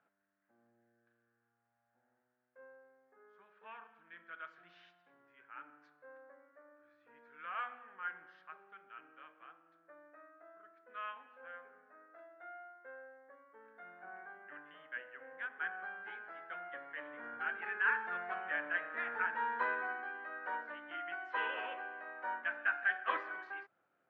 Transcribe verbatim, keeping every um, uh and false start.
Sofort nimmt er das Licht in die Hand, sieht lang mein Schatten an der Wand, rückt nachher. Nun, lieber junger Mann, sehen Sie doch gefälligst mal Ihre Nase von der Seite an. Sie geben zu, dass das ein Auswuchs ist.